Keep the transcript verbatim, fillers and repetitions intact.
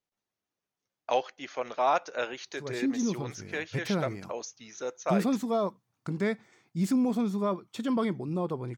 Auch die von Rath errichtete Missionskirche stammt aus dieser Zeit. 그 선수가 근데 이승모 선수가 최전방에 못 나오다 보니까